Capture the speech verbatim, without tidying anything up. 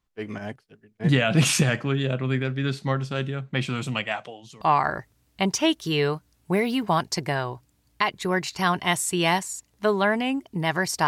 Big Macs every night. Yeah, exactly. Yeah, I don't think that'd be the smartest idea. Make sure there's some like apples. Or... Are, and take you where you want to go. At Georgetown S C S, the learning never stops.